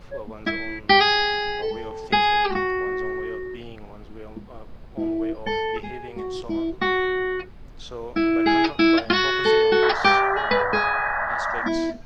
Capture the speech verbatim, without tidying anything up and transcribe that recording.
uh, one's own uh, way of thinking, one's own way of being, one's way of, uh, own way of behaving, and so on. So by, by focusing on those aspects,